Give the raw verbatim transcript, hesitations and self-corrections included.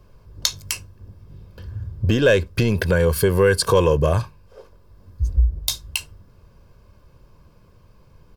Be like pink na your favorite color, ba?